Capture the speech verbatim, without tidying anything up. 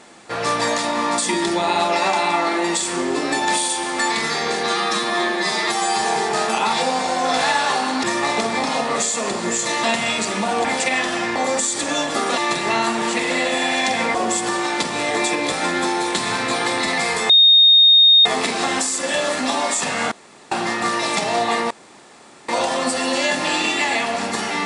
Two wild Irish rose. I wore out the more souls, things and more count, more stupid things like carols. There too. I give myself more time.